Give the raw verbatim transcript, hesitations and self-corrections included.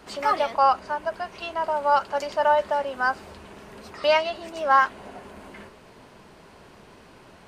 シノチョコ、サンドクッキーなどを取り揃えております。売上品には